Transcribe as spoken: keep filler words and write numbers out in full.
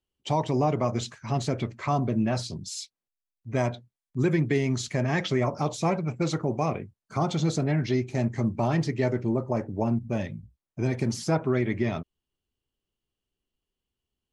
talked a lot about this concept of combinescence, that living beings can actually, outside of the physical body, consciousness and energy can combine together to look like one thing, and then it can separate again.